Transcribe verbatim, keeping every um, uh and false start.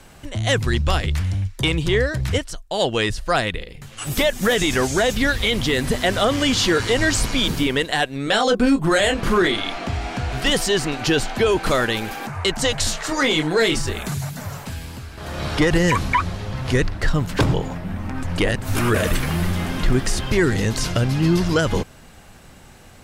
in every bite. In here, it's always Friday. Get ready to rev your engines and unleash your inner speed demon at Malibu Grand Prix. This isn't just go-karting, it's extreme racing. Get in, get comfortable, get ready to experience a new level